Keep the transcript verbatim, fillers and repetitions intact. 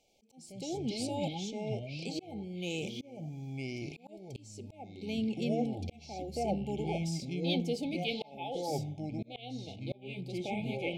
Stund så Jenny, Jenny, what is bubbling in the house in Borås? Inte så mycket in the house, men jag vill inte sprang igång.